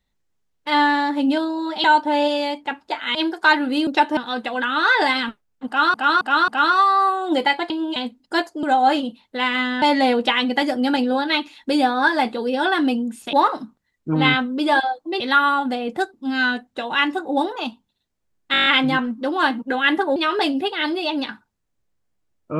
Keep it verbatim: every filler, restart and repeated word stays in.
À, hình như em cho thuê cắm trại, em có coi review cho thuê ở chỗ đó là có có có có người ta có có rồi, là thuê lều trại người ta dựng cho mình luôn này. Bây giờ á, là chủ yếu là mình sẽ uống, Ừ. là bây giờ không biết lo về thức à, chỗ ăn thức uống này. À nhầm, đúng rồi, đồ ăn thức uống, nhóm mình thích ăn gì anh nhỉ?